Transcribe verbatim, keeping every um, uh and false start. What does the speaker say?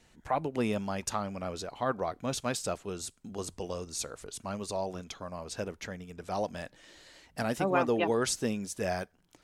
probably in my time when I was at Hard Rock, most of my stuff was was below the surface. Mine was all internal. I was head of training and development. And I think oh, wow. one of the yeah. worst things that